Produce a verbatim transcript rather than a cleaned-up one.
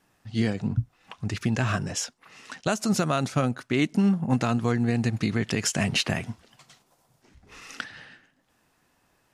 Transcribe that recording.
Jürgen und ich bin der Hannes. Lasst uns am Anfang beten und dann wollen wir in den Bibeltext einsteigen.